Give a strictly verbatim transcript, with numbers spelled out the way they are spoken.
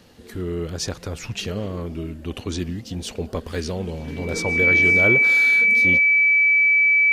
Un certain soutien de, d'autres élus qui ne seront pas présents dans, dans l'Assemblée régionale, qui